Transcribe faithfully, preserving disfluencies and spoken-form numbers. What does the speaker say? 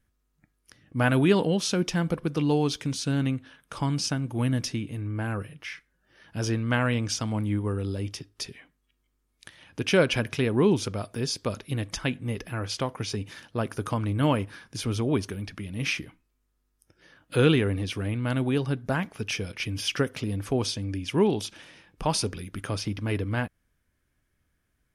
Manuel also tampered with the laws concerning consanguinity in marriage, as in marrying someone you were related to. The church had clear rules about this, but in a tight-knit aristocracy like the Komnenoi, this was always going to be an issue. Earlier in his reign, Manuel had backed the church in strictly enforcing these rules, possibly because he'd made a match